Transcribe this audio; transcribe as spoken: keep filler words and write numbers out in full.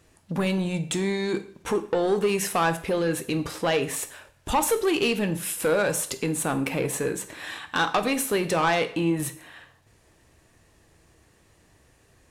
when you do put all these five pillars in place, possibly even first in some cases. Uh, obviously, diet is